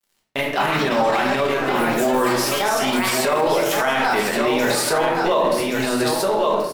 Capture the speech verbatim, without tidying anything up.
And I know, I know that the rewards seem so attractive, and they are so close, you know, they're so close.